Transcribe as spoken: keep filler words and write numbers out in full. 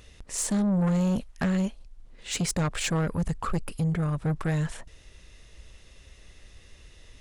Some way I... She stopped short with a quick indraw of her breath.